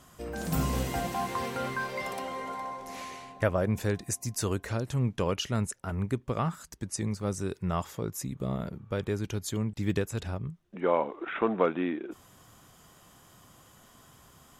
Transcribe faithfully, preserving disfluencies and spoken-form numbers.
Herr Weidenfeld, ist die Zurückhaltung Deutschlands angebracht bzw. nachvollziehbar bei der Situation, die wir derzeit haben? Ja, schon, weil die